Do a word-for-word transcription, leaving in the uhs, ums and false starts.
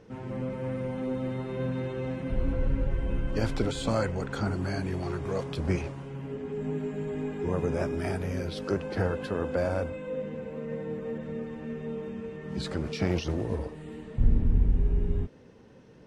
You have to decide what kind of man you want to grow up to be. Whoever that man is, good character or bad, he's going to change the world.